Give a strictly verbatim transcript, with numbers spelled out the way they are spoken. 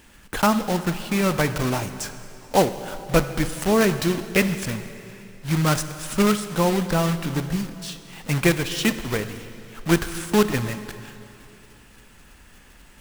Come over here by the light. Oh, but before I do anything, you must first go down to the beach and get a ship ready with food in it.